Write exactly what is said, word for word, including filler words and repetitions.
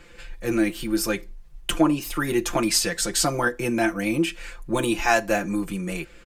and like he was like twenty-three to twenty-six, like somewhere in that range when he had that movie made.